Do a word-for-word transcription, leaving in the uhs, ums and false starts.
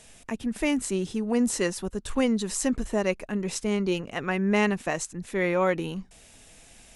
I can fancy he winces with a twinge of sympathetic understanding at my manifest inferiority.